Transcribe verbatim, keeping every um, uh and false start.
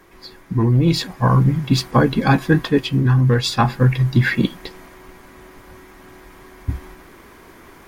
Muni's army, despite the advantage in numbers, suffered a defeat.